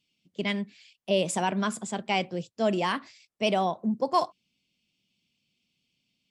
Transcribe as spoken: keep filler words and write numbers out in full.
quieran eh, saber más acerca de tu historia, pero un poco